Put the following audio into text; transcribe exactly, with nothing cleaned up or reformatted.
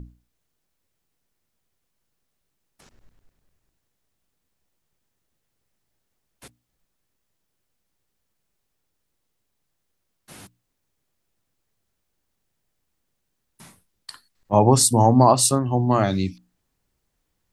ما هو بص، ما هم اصلا هم يعني